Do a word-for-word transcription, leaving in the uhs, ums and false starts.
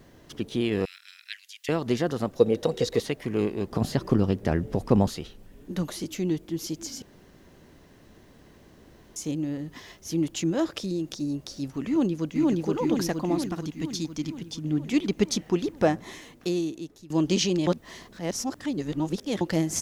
Expliquer euh, à l'auditeur, déjà dans un premier temps, qu'est-ce que c'est que le euh, cancer colorectal, pour commencer. Donc c'est une, c'est, c'est, c'est une, c'est une tumeur qui, qui, qui évolue au niveau du, au niveau du donc ça commence par des petits, des, des petits nodules, des petits polypes, et, et qui vont dégénérer. Donc